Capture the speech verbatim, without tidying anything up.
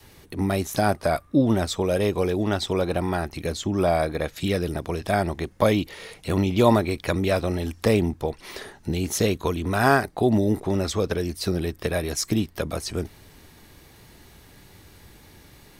mai stata una sola regola e una sola grammatica sulla grafia del napoletano, che poi è un idioma che è cambiato nel tempo, nei secoli, ma ha comunque una sua tradizione letteraria scritta. Basti